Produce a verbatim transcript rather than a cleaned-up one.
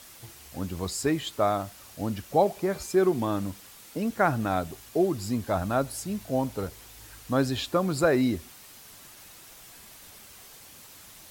onde você está, onde qualquer ser humano, encarnado ou desencarnado, se encontra. Nós estamos aí.